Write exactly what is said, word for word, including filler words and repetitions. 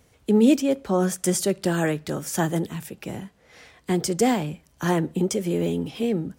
immediate past District Director of Southern Africa, and today I am interviewing him